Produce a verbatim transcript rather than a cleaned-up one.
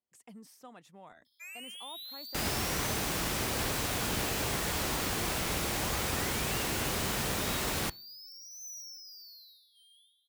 and so much more. And it's all priced at...